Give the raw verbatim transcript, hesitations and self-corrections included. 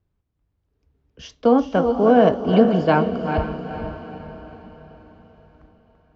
что такое люксак